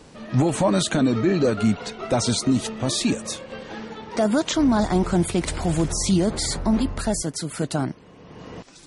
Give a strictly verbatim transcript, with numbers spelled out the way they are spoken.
Wovon es keine Bilder gibt, das ist nicht passiert. Da wird schon mal ein Konflikt provoziert, um die Presse zu füttern.